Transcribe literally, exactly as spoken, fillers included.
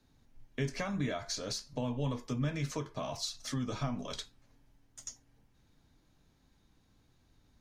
It can be accessed by one of the many footpaths through the hamlet.